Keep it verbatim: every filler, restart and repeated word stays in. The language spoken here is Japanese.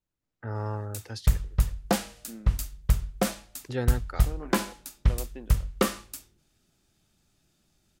ああ、確かに。うん。じゃあなんかそういうのに繋がってんじゃない？